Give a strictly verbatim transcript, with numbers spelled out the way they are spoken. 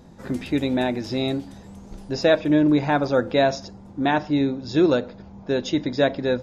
Computing Magazine. This afternoon we have as our guest Matthew Zulik, the Chief Executive